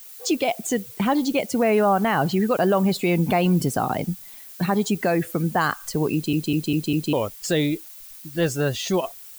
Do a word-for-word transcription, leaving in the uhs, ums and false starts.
How did you get to, how did you get to where you are now? So you've got a long history in game design. How did you go from that to what you do, do, do, do, do? So there's the short